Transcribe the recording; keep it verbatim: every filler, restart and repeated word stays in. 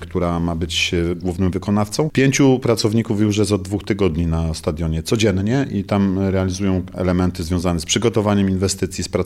która ma być głównym wykonawcą. Pięciu pracowników już jest od dwóch tygodni na stadionie codziennie i tam realizują elementy związane z przygotowaniem inwestycji, z